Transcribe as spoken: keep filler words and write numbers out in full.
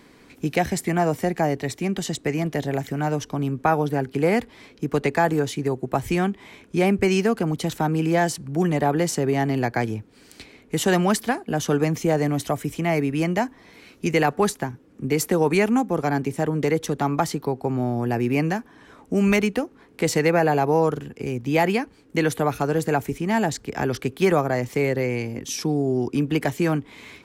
y que ha gestionado cerca de trescientos expedientes relacionados con impagos de alquiler, hipotecarios y de ocupación, y ha impedido que muchas familias vulnerables se vean en la calle. Eso demuestra la solvencia de nuestra oficina de vivienda y de la apuesta de este Gobierno por garantizar un derecho tan básico como la vivienda, un mérito que se debe a la labor eh, diaria de los trabajadores de la oficina, a, las que, a los que quiero agradecer eh, su implicación